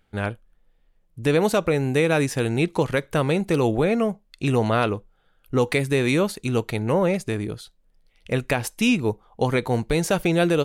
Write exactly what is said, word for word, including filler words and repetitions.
Debemos aprender a discernir correctamente lo bueno y lo malo, lo que es de Dios y lo que no es de Dios. El castigo o recompensa final de los